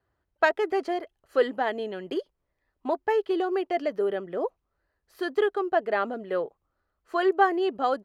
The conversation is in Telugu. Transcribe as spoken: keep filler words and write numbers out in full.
పకదఝర్ ఫుల్బానీ నుండి ముప్పై కిలోమీటర్ల దూరంలో సుద్రుకుంప గ్రామంలో ఫుల్బానీ బౌద్ధ